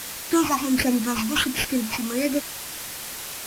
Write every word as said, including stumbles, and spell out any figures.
To zachęcam Was do subskrypcji mojego